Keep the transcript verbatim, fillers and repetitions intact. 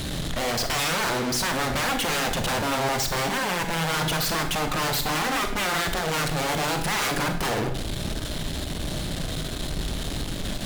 Az állam szabadon csináltatod a szférát, csak szabcsok a szférát, mert a tudatmérőt vágattunk.